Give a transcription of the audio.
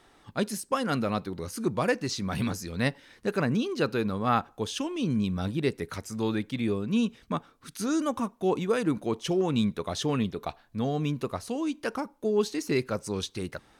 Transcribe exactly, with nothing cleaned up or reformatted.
あいつスパイなんだなってことがすぐバレてしまいますよね。だから忍者というのはこう庶民に紛れて活動できるように、まあ、普通の格好、いわゆるこう町人とか商人とか農民とかそういった格好をして生活をしていた。